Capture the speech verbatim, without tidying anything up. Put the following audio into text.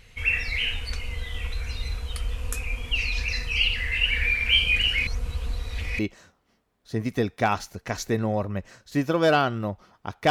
Sentite il cast, cast enorme, si troveranno a